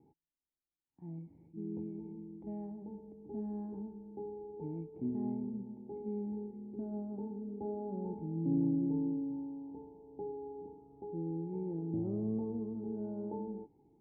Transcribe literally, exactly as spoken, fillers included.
I fear that now you're kind to somebody new. The real no love